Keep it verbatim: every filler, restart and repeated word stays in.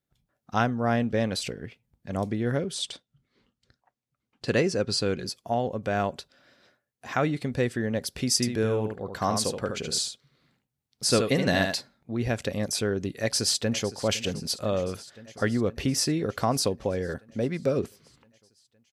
I'm Ryan Bannister, and I'll be your host. Today's episode is all about how you can pay for your next P C build or console purchase. So in that, we have to answer the existential questions of, are you a P C or console player? Maybe both.